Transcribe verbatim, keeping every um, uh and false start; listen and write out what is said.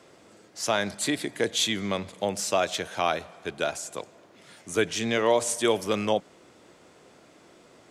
scientific achievement on such a high pedestal. The generosity of the Nobel